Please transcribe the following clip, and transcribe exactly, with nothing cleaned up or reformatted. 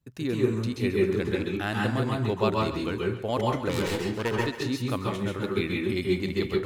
എഴുപത്തിരണ്ടിൽ ആൻഡമാൻ നിക്കോബാർ ദ്വീപുകൾ പോർട്ട് ബ്ലെയറിൽ ഒരൊറ്റ ചീഫ് കമ്മീഷണറുടെ കീഴിൽ ഏകീകരിക്കപ്പെട്ടു.